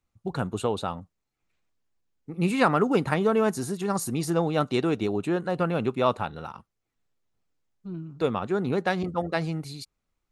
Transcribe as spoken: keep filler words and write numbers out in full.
不可能不受伤。你去想嘛，如果你谈一段恋爱只是就像史密斯任务一样叠对叠，我觉得那段恋爱你就不要谈了啦。嗯，对嘛，就是你会担心东担心西。